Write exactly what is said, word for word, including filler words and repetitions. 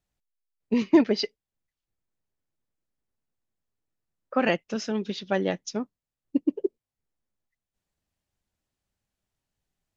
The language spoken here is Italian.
Pesce corretto, sono un pesce pagliaccio.